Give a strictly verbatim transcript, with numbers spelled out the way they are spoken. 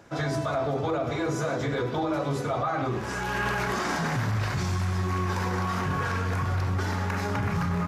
Para a doutora Mesa, diretora dos trabalhos.